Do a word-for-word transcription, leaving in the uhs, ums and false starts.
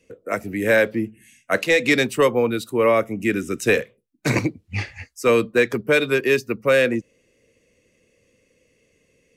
I can be happy. I can't get in trouble on this court. All I can get is a tech. So that competitive itch to play,